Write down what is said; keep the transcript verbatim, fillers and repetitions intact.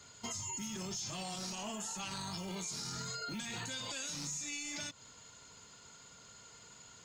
piros hormafához, megkötöm szívem.